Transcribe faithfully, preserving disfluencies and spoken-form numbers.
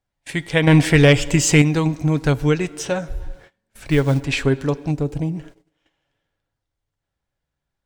Viele kennen vielleicht die Sendung nur der Wurlitzer. Früher waren die Schallplatten da drin.